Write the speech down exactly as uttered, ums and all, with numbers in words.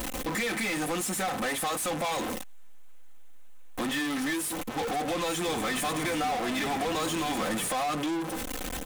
Ok, ok, tá falando social, mas a gente fala de São Paulo. Onde o juiz roubou nós de novo. A gente fala do Grenal, onde ele roubou nós de novo. A gente fala do